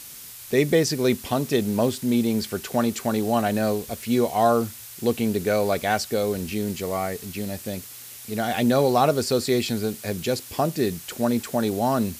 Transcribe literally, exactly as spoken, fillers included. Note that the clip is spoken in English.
they basically punted most meetings for twenty twenty-one. I know a few are looking to go, like ASCO in June, July, June, I think. You know, I know a lot of associations have just punted twenty twenty-one